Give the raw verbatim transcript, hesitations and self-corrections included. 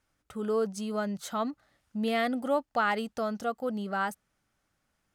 ठुलो जीवनक्षम म्यान्ग्रोभ पारितन्त्रको निवास